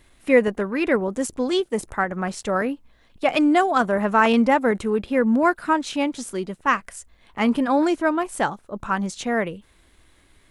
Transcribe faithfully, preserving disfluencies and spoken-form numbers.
fear that the reader will disbelieve this part of my story, yet in no other have I endeavored to adhere more conscientiously to facts, and can only throw myself upon his charity.